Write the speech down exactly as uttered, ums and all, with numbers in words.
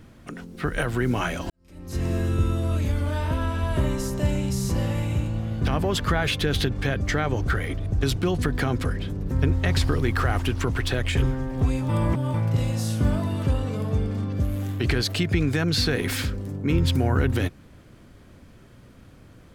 for every mile. Tavo's crash-tested pet travel crate is built for comfort and expertly crafted for protection. Because keeping them safe means more adventure.